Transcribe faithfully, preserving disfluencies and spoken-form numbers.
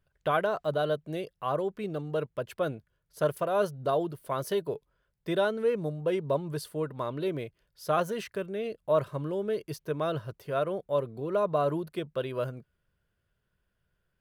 टाडा अदालत ने आरोपी नंबर पचपन, सरफ़राज़ दाऊद फांसे को तिरानवे मुंबई बम विस्फोट मामले में साजिश करने और हमलों में इस्तेमाल हथियारों और गोला बारूद के परिवहन